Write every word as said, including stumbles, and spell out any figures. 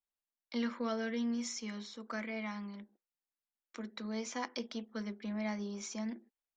El jugador inició su carrera en el Portuguesa, equipo de Primera División.